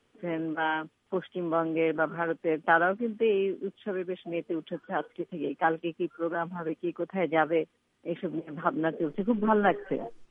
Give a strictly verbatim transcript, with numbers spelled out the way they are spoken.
বা পশ্চিমবঙ্গের বা ভারতের, তারাও কিন্তু এই উৎসবে বেশ মেতে উঠেছে আজকে থেকে। কালকে কি প্রোগ্রাম হবে, কি কোথায় যাবে, এসব নিয়ে ভাবনা চলছে, খুব ভালো লাগছে।